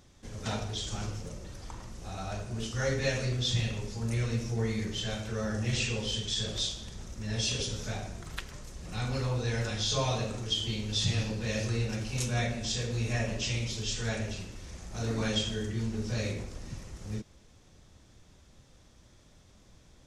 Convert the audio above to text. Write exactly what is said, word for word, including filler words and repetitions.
about this conflict. Uh, it was very badly mishandled for nearly four years after our initial success. I mean, that's just a fact. And I went over there and I saw that it was being mishandled badly, and I came back and said we had to change the strategy. Otherwise, we were doomed to fail.